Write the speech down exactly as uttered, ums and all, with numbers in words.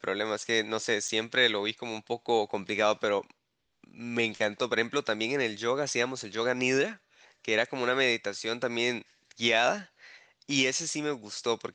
problema es que, no sé, siempre lo vi como un poco complicado, pero me encantó. Por ejemplo, también en el yoga hacíamos el yoga nidra, que era como una meditación también guiada. Y ese sí me gustó